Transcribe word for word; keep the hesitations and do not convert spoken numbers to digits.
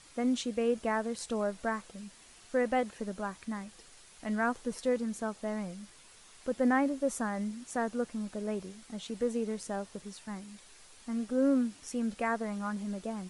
Then she bade gather store of bracken, for a bed for the Black Knight, and Ralph bestirred himself therein. But the Knight of the Sun sat looking at the lady as she busied herself with his friend, and gloom seemed gathering on him again.